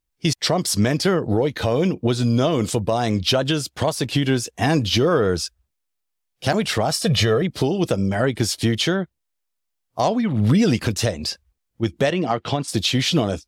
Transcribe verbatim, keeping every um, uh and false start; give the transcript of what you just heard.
His Trump's mentor, Roy Cohn, was known for buying judges, prosecutors, and jurors. Can we trust a jury pool with America's future? Are we really content with betting our Constitution on a